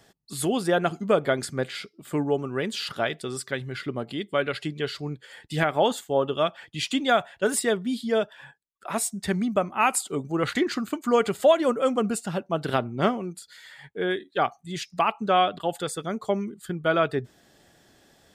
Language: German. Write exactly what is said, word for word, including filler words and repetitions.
so sehr nach Übergangsmatch für Roman Reigns schreit, dass es gar nicht mehr schlimmer geht, weil da stehen ja schon die Herausforderer, die stehen ja, das ist ja wie hier, hast einen Termin beim Arzt irgendwo, da stehen schon fünf Leute vor dir und irgendwann bist du halt mal dran, ne? Und äh, ja, die warten da drauf, dass sie rankommen. Finn Balor, der